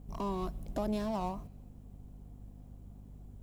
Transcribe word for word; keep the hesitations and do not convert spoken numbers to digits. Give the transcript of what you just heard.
อ๋อตัวเนี้ยเหรอ